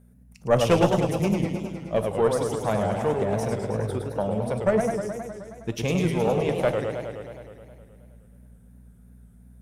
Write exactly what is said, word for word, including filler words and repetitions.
Russia will continue, of course, to supply natural gas in accordance with volumes and prices. The changes will only affect